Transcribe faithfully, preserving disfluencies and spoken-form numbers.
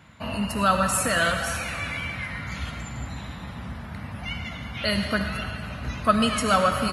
into ourselves and commit to our future.